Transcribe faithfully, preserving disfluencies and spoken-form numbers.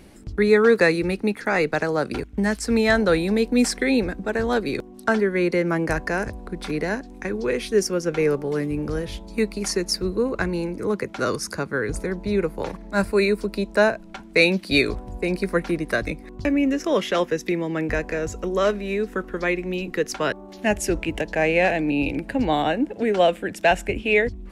Ryaruga, you make me cry, but I love you. Natsumi Ando, you make me scream, but I love you. Underrated mangaka, Kuchida. I wish this was available in English. Yuki Setsugu, I mean, look at those covers, they're beautiful. Mafuyu Fukita, thank you. Thank you for Kiritani. I mean, this whole shelf is female mangakas. I love you for providing me good spot. Natsuki Takaya, I mean, come on. We love Fruits Basket here.